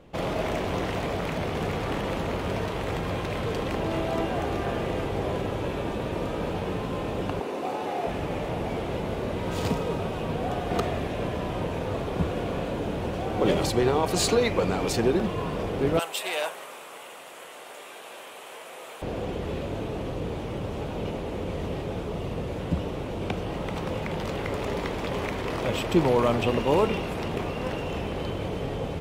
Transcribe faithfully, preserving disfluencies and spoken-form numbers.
Well, he must have been half asleep when that was hitting him. We ranch here. There's two more runs on the board.